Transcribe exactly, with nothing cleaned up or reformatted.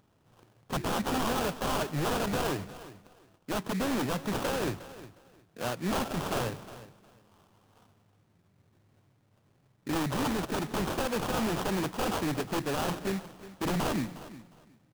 You can't have a fight. You gotta go. You have to do it. You have to say it. Yeah, you have to say it. You know, Jesus said, please never tell me some of the questions that people ask him, but he didn't.